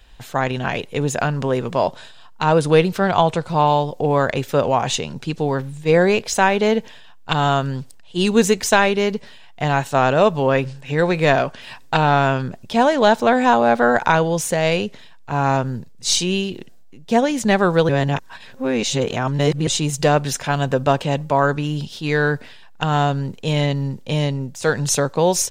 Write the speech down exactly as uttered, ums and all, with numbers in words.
Friday night. It was unbelievable. I was waiting for an altar call or a foot washing. People were very excited. Um, he was excited. And I thought, oh boy, here we go. Um, Kelly Loeffler, however, I will say, um, she, Kelly's never really been, she's dubbed as kind of the Buckhead Barbie here, um, in, in certain circles.